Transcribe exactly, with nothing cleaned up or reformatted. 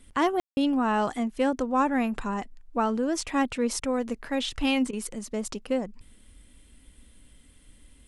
I went meanwhile and filled the watering pot, while Louis tried to restore the crushed pansies as best he could.